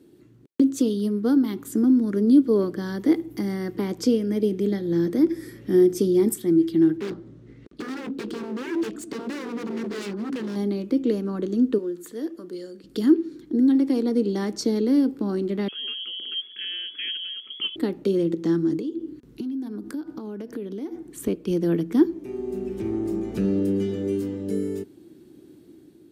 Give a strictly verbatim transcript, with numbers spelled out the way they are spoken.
ചെയ്യുമ്പോൾ മാക്സിമം മുറിഞ്ഞു പോകാതെ പാച്ച് ചെയ്യുന്ന രീതിയിലല്ലാതെ ചെയ്യാൻ ശ്രമിക്കണം കേട്ടോ. ഒട്ടിക്കുമ്പോൾ എക്സ്റ്റെൻഡ് വരുന്ന ഭാഗം കളയാനായിട്ട് ക്ലേ മോഡലിംഗ് ടൂൾസ് ഉപയോഗിക്കാം. നിങ്ങളുടെ കയ്യിൽ അതില്ലാച്ചാൽ പോയിൻറ്റഡ് കട്ട് ചെയ്തെടുത്താൽ മതി. ഇനി നമുക്ക് ഓടക്കുഴൽ സെറ്റ് ചെയ്ത് കൊടുക്കാം.